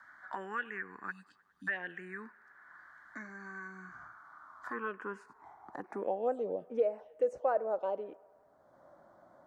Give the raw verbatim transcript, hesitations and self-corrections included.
overleve og ikke være at leve? Mm. Føler du, at du overlever? Ja, det tror jeg, du har ret i.